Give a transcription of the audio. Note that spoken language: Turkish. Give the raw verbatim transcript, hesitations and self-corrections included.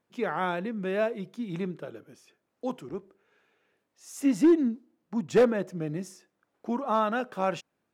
iki alim veya iki ilim talebesi oturup sizin bu cem etmeniz Kur'an'a karşı